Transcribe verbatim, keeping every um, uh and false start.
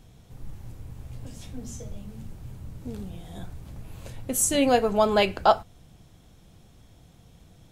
It's from sitting. Yeah. It's sitting like with one leg up.